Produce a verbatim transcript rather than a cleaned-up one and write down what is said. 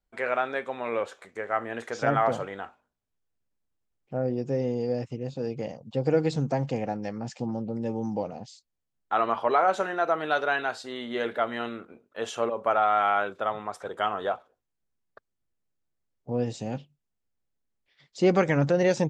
tanque grande como los que, que camiones que traen la Exacto. gasolina. Claro, yo te iba a decir eso, de que yo creo que es un tanque grande, más que un montón de bombonas. A lo mejor la gasolina también la traen así y el camión es solo para el tramo más cercano ya. Puede ser. Sí, porque no tendría sentido